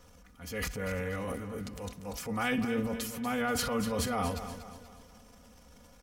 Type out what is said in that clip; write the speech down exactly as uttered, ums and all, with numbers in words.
Hij zegt, uh, wat, wat, voor mij de, wat voor mij uitschoten was, ja, als,